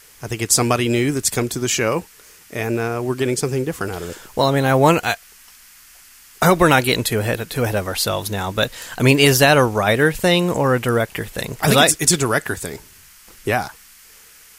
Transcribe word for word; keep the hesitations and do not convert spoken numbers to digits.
I think it's somebody new that's come to the show, and uh, we're getting something different out of it. Well, I mean, I want. I, I hope we're not getting too ahead too ahead of ourselves now, but I mean, is that a writer thing or a director thing? I think I, it's, it's a director thing. Yeah.